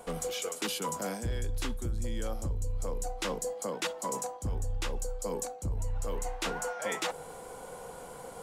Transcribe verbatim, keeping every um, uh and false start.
Uh, for sure, for sure. I had to cause he a ho, ho, ho, ho, ho, ho, ho, ho, ho, ho, ho, ho, hey.